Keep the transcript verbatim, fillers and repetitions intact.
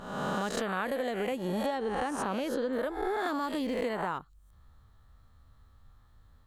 மற்ற நாடுகளை விட இந்தியாவில் தான் சமய சுதந்திரம் பூரணமாக இருக்கிறதா?